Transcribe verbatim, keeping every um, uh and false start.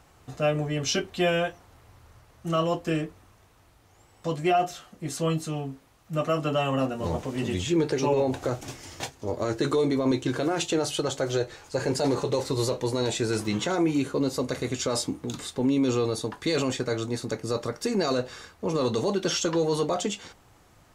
Tak jak mówiłem, szybkie naloty pod wiatr i w słońcu naprawdę dają radę, można no, powiedzieć. Widzimy tego Czoło. gołąbka. No, ale tych gołębi mamy kilkanaście na sprzedaż, także zachęcamy hodowców do zapoznania się ze zdjęciami ich. One są, tak jak jeszcze raz wspomnijmy, że one są, pierzą się, także nie są takie za atrakcyjne, ale można rodowody też szczegółowo zobaczyć.